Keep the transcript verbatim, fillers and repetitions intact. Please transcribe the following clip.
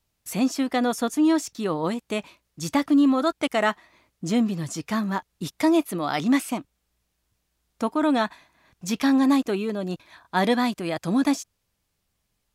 専修科の卒業式を終えて自宅に戻ってから準備の時間はいっかげつもありません。ところが時間がないというのにアルバイトや友達